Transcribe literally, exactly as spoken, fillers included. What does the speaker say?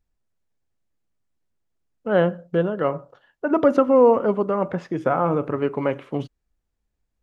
É, bem legal. Mas depois eu vou, eu vou dar uma pesquisada para ver como é que funciona.